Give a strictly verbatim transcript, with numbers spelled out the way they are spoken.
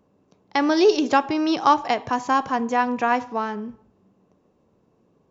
Emily is dropping me off at Pasir Panjang Drive one